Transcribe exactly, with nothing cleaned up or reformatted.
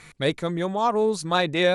Make 'em your models, my dear.